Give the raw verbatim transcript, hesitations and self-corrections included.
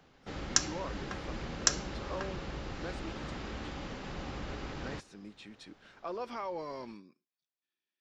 You are. Oh, nice to meet you too. Nice to meet you too. I love how um